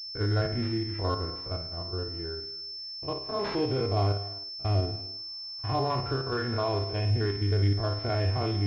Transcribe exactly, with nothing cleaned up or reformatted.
They're not easy for a number of years. Well, tell us a little bit about uh, how long Kurt Bergendahl has been here at U W Parkside, how you